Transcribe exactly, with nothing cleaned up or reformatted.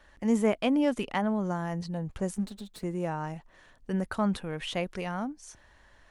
And is there any of the animal lines known pleasanter to the eye than the contour of shapely arms?